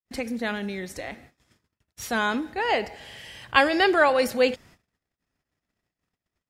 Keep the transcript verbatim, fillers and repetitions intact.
takes me down on New Year's Day? Some. Good. I remember always waking